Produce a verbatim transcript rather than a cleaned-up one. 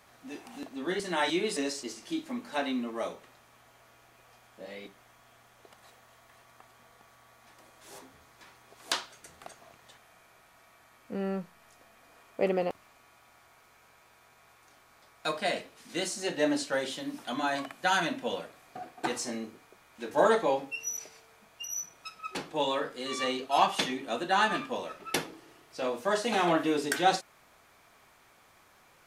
The, the, the reason I use this is to keep from cutting the rope. They Mm. Wait a minute. Okay, this is a demonstration of my diamond puller. It's in the vertical puller is a offshoot of the diamond puller. So the first thing I want to do is adjust